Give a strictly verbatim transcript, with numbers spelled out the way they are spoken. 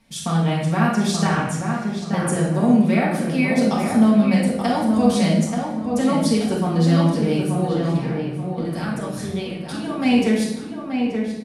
Dus van Rijkswaterstaat. Het uh, woon-werkverkeer is afgenomen met elf procent ten opzichte van dezelfde week vorig jaar. Het aantal gereden kilometers